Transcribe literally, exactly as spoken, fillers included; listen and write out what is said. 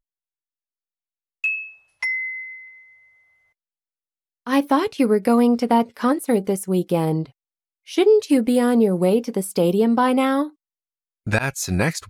I thought you were going to that concert this weekend. Shouldn't you be on your way to the stadium by now? That's next